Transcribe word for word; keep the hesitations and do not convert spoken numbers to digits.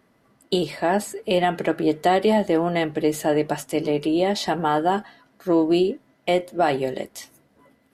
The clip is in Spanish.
Hijas eran propietarias de una empresa de pastelería llamada Ruby et Violet.